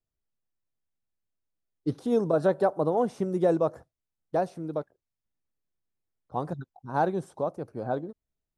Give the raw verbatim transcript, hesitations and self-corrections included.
İki yıl bacak yapmadım ama şimdi gel bak. Gel şimdi bak. Kanka her gün squat yapıyor. Her gün.